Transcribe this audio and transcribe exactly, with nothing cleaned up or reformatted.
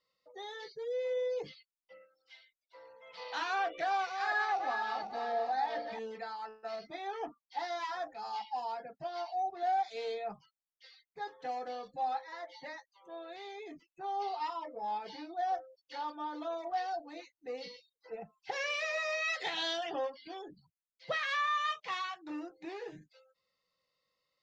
I got a one for a two dollar bill, and I got all the part over the ear. The total for accessories, so I want you to come along with me. Hey, I hope you, I got good.